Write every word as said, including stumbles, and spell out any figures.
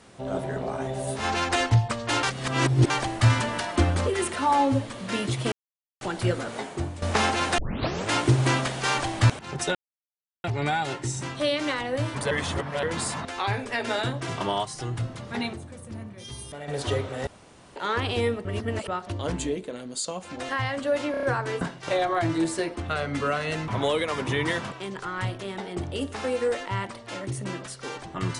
of your life. It is called Beach Camp twenty eleven. What's up? I'm Alex. Hey, I'm Natalie. I'm Terry Shores. I'm Emma. I'm Austin. My name is Kristen Hendricks. My name is Jake May. I am I'm Jake, and I'm a sophomore. Hi, I'm Georgie Roberts. Hey, I'm Ryan Dusick. Hi, I'm Brian. I'm Logan. I'm a junior. And I am an eighth grader at Erickson Middle School. I'm